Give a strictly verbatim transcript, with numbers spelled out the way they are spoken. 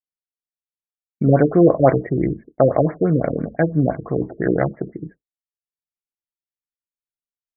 Medical oddities are also known as medical curiosities.